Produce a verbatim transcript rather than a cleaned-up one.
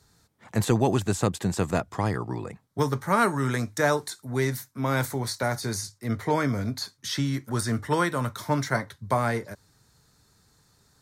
And so what was the substance of that prior ruling? Well, the prior ruling dealt with Maya Forstadter's employment. She was employed on a contract by